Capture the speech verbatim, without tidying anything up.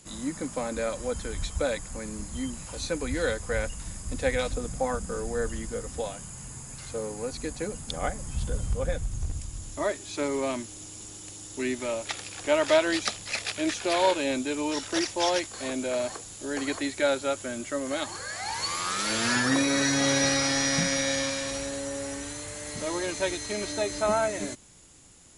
You can find out what to expect when you assemble your aircraft and take it out to the park or wherever you go to fly. So let's get to it. All right, just uh, go ahead. All right, so um, we've uh, got our batteries installed and did a little pre-flight, and uh, we're ready to get these guys up and trim them out. So we're going to take it two mistakes high and